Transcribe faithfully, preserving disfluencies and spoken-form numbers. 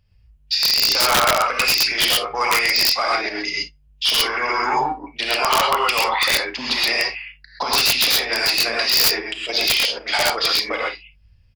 sa participation boo nee ci panel bi so loolu dina ma xaw a jox xel tuuti ne constitution nineteen ninety-seven constitution bi xaar ko ci bari